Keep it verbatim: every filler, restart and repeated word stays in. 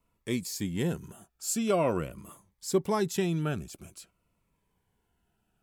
H C M, C R M, Supply Chain Management.